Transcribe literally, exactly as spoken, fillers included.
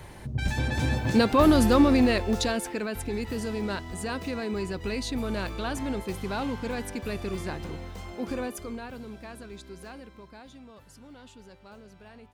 Na ponos domovine, u čast hrvatskim vitezovima, zapjevajmo i zaplešimo na glazbenom festivalu Hrvatski pleter u Zadru. U Hrvatskom narodnom kazalištu Zadar pokažimo svu našu zahvalnost branitelja.